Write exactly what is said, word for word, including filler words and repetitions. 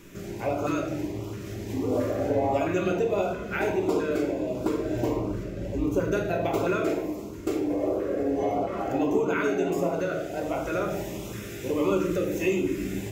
على قناه. يعني لما تبقى عادي المشاهدات أربعة آلاف، لما يكون عدد المشاهدات أربعة آلاف وأربعمائة وستة وتسعين